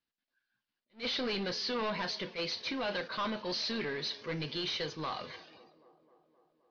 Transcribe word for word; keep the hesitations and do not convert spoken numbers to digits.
Initially, Masuo has to face two other comical suitors for Nagisha's love.